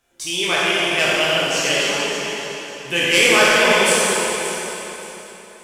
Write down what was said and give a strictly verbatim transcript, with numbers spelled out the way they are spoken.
Team, I think we have left on schedule. The game I